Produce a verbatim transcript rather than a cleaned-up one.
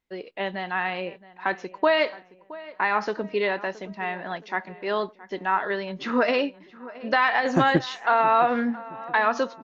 and then I had to quit. I also competed at that same time in like track and field. Did not really enjoy that as much. Um, I also